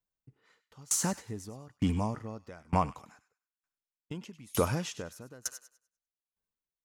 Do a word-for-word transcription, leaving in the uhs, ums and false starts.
تا صد هزار بیمار را درمان کند. اینکه بیست و هشت درصد از